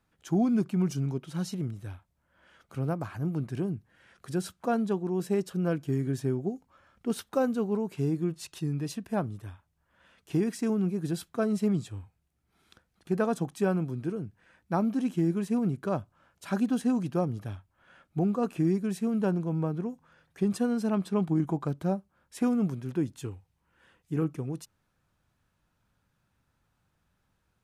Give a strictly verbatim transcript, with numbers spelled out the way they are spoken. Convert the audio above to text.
좋은 느낌을 주는 것도 사실입니다. 그러나 많은 분들은 그저 습관적으로 새해 첫날 계획을 세우고 또 습관적으로 계획을 지키는데 실패합니다. 계획 세우는 게 그저 습관인 셈이죠. 게다가 적지 않은 분들은 남들이 계획을 세우니까 자기도 세우기도 합니다. 뭔가 계획을 세운다는 것만으로 괜찮은 사람처럼 보일 것 같아 세우는 분들도 있죠. 이럴 경우